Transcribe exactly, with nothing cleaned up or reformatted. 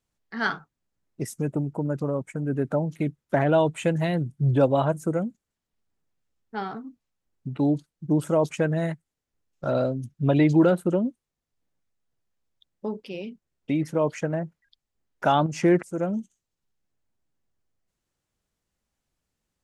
हाँ। इसमें तुमको मैं थोड़ा ऑप्शन दे देता हूँ कि पहला ऑप्शन है जवाहर सुरंग। हाँ। दू, दूसरा ऑप्शन है अ, मलीगुड़ा सुरंग। ओके। तीसरा ऑप्शन है कामशेट सुरंग।